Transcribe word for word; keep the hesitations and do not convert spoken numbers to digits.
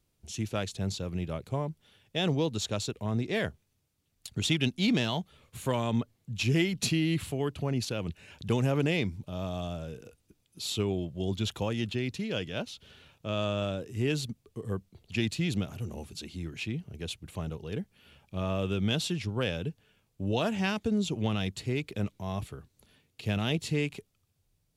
c fax ten seventy dot com, and we'll discuss it on the air. Received an email from J T four twenty-seven. Don't have a name, uh, so we'll just call you J T, I guess. Uh, his, or J T's, I don't know if it's a he or she. I guess we'd find out later. Uh, the message read, what happens when I take an offer? Can I take